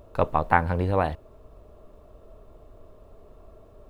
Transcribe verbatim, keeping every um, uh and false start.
กระเป๋าตังค์ครั้งที่เท่าไหร่